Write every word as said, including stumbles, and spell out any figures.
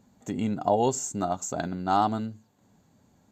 ihn aus nach seinem Namen